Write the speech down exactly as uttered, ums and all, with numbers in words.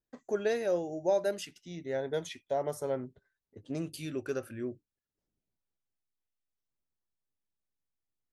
الكلية وبقعد امشي كتير، يعني بمشي بتاع مثلا اتنين كيلو كده في اليوم.